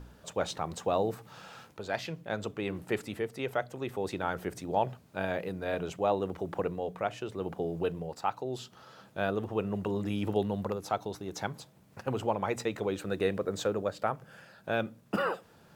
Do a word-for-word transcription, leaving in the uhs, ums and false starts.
It's West Ham twelve. Possession ends up being fifty fifty effectively, forty-nine fifty-one uh, in there as well. Liverpool put in more pressures, Liverpool win more tackles. Uh, Liverpool win an unbelievable number of the tackles they attempt. It was one of my takeaways from the game, but then so did West Ham. Um,